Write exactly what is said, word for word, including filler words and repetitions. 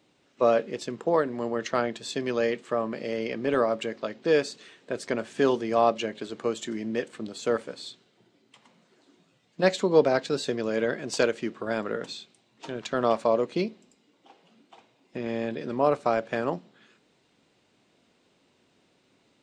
but it's important when we're trying to simulate from a emitter object like this that's going to fill the object as opposed to emit from the surface. Next we'll go back to the simulator and set a few parameters. I'm going to turn off AutoKey, and in the Modify panel